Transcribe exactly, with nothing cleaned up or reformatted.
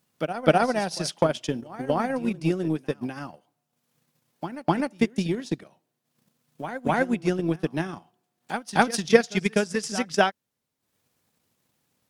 But I would, but I would ask this question, why are, why are we dealing with it now? Why not, why not fifty years ago? Why are we, why dealing, are we dealing with it now? I would suggest, I would suggest you because this is exactly